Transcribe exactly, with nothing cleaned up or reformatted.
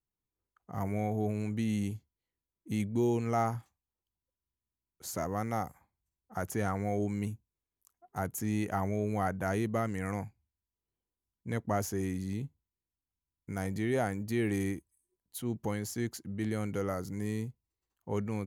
Àwọn ohun bíi igbó ńlá, savanna àti àwọn omi àti àwọn ohun àdáyébá mìíràn. Nípasẹ̀ èyí, Nàìjíríà ń jèrè two point six billion dollars ní ọdún